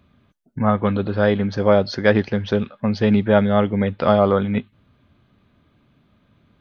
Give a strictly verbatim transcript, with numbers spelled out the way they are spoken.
Maakondade säilimise vajaduse käsitlemisel on seni peamine argument ajalooline